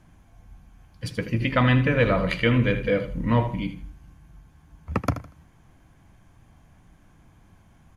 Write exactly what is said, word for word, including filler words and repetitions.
Específicamente de la región de Ternópil.